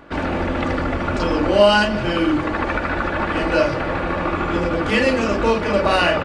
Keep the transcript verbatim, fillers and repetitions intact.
To the one who, in the, in the beginning of the book of the Bible,